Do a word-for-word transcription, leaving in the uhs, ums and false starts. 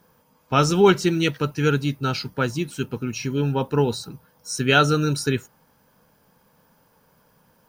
Позвольте мне подтвердить нашу позицию по ключевым вопросам, связанным с реформой.